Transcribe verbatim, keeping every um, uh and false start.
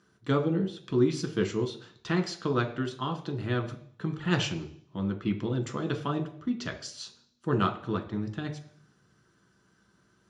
Governors, police officials, tax collectors often have compassion on the people and try to find pretexts for not collecting the tax.